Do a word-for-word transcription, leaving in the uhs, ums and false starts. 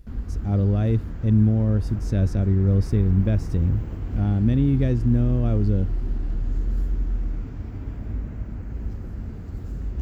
out of life and more success out of your real estate investing. Uh, many of you guys know I was a